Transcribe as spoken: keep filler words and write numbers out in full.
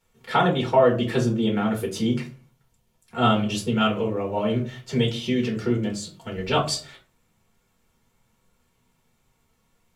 kind of be hard because of the amount of fatigue, um, just the amount of overall volume, to make huge improvements on your jumps.